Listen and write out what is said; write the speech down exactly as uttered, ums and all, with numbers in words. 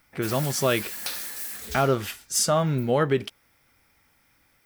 It was almost like out of some morbid